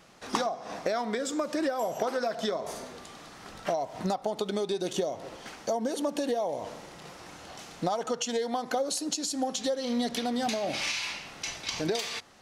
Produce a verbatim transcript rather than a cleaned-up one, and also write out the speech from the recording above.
E ó, é o mesmo material, ó. Pode olhar aqui, ó. Ó, na ponta do meu dedo aqui, ó. É o mesmo material, ó. Na hora que eu tirei o mancal, eu senti esse monte de areinha aqui na minha mão. Entendeu?